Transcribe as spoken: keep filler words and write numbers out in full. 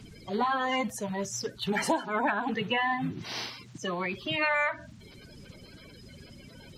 I lied, so I'm going to switch myself around again. So we're here.